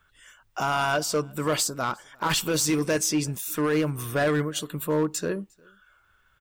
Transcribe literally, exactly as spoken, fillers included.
Uh, so the rest of that, Ash versus. Evil Dead Season three, I'm very much looking forward to.